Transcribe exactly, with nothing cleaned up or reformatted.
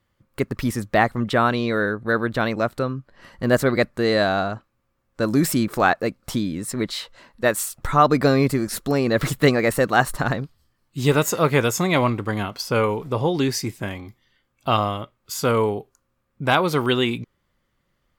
get the pieces back from Johnny or wherever Johnny left them, and that's where we got the uh, the Lucy flat like tease, which that's probably going to explain everything. Like I said last time. Yeah, that's okay. That's something I wanted to bring up. So the whole Lucy thing. Uh, so that was a really